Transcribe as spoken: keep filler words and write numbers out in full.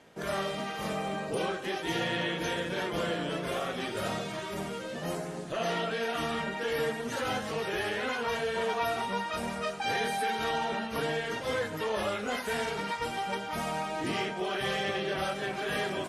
porque tiene de bueno en realidad. Adelante, muchacho de la nueva, es el nombre puesto al nacer, y por ella tendremos